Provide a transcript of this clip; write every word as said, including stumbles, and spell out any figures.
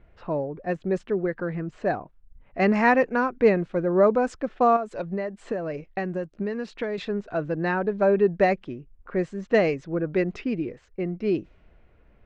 household as Mister Wicker himself, and had it not been for the robust guffaws of Ned Cilley and the ministrations of the now devoted Becky, Chris's days would have been tedious indeed.